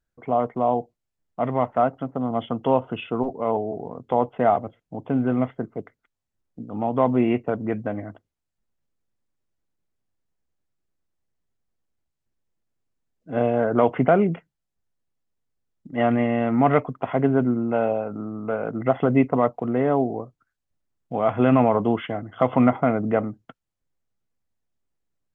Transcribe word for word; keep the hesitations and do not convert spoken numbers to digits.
يطلعوا يطلعوا أربع ساعات مثلا عشان تقف في الشروق، أو تقعد ساعة بس وتنزل نفس الفكرة. الموضوع بيتعب جدا يعني. أه لو في تلج، يعني مرة كنت حاجز ال- ال- الرحلة دي تبع الكلية و... وأهلنا مرضوش، يعني خافوا إن إحنا نتجمد.